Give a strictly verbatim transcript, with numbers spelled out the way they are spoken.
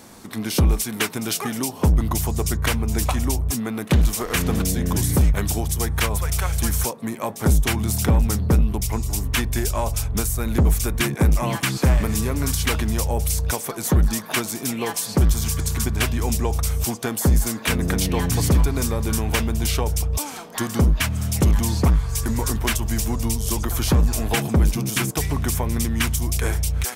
In die Schule ziehen, in der Spielo. Hab ihn gefordert, bekam in den Kilo. In meiner Kette für öfter mit Sikos. Ein Bruch zwei K, die fuck me up. Pistole ist gar mein Bänder, Blunt und G T A. Messer ein Liebe auf der D N A. Meine Youngins schlagen ihr Ops. Kaffer ist ready, crazy in Locks. Bitches, ich spitz, gib Heady on Block. Fulltime Season, kenne kein Stopp. Was geht in den Laden und wann in den Shop? Du, du, du, du. Immer im Punch so wie Voodoo. Sorge für Schaden und Rauchen. Mein Juju ist doppelt gefangen im YouTube, ey.